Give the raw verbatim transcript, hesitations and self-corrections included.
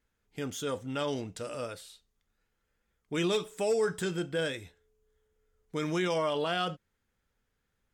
himself known to us. We look forward to the day when we are allowed